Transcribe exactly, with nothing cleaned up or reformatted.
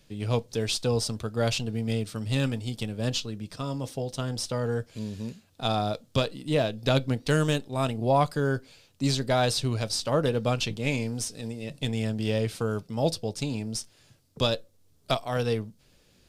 You hope there's still some progression to be made from him, and he can eventually become a full-time starter. Mm-hmm. Uh, but, yeah, Doug McDermott, Lonnie Walker, these are guys who have started a bunch of games in the in the N B A for multiple teams, but uh, are they